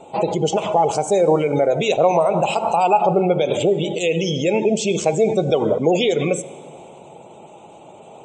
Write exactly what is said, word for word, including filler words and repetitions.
حتى كي باش نحكوا على الخسائر ولا المرابيح راهو ما عندها حتى علاقه بالمبالغ، هذه آليا تمشي لخزينه الدوله من غير مس